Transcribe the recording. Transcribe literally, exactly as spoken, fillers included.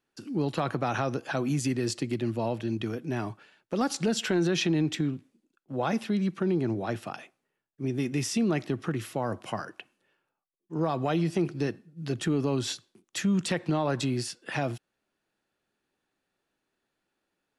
we'll talk about how the, how easy it is to get involved and do it now. But let's let's transition into why three D printing and Wi-Fi. I mean, they, they seem like they're pretty far apart. Rob, why do you think that the two of those two technologies have